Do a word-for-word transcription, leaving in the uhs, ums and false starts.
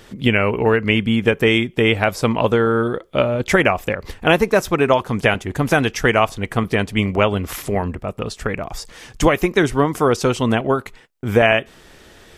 you know, or it may be that they, they have some other uh, trade-off there. And I think that's what it all comes down to. It comes down to trade-offs, and it comes down to being well-informed about those trade-offs. Do I think there's room for a social network that